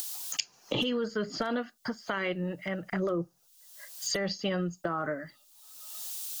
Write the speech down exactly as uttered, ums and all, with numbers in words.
He was the son of Poseidon and Alope, Circe's daughter.